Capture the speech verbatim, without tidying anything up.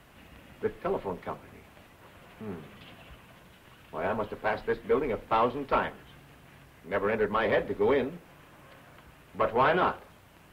The telephone company. Hmm. Why, I must have passed this building a thousand times. Never entered my head to go in. But why not?